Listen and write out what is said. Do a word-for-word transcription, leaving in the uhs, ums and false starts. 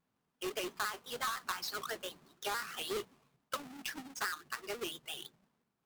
你哋快啲啦，大嫂佢哋而家喺東涌站等緊你哋。